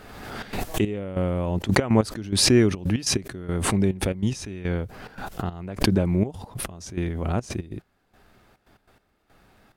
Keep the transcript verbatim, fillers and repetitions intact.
Et euh, en tout cas, moi, ce que je sais aujourd'hui, c'est que fonder une famille, c'est euh, un acte d'amour. Enfin, c'est voilà, c'est